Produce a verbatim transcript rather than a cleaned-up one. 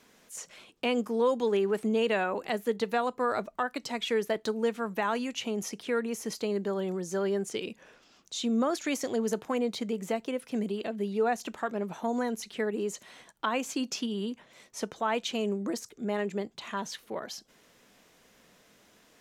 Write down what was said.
and globally with NATO as the developer of architectures that deliver value chain security, sustainability, and resiliency. She most recently was appointed to the Executive Committee of the U S Department of Homeland Security's I C T Supply Chain Risk Management Task Force.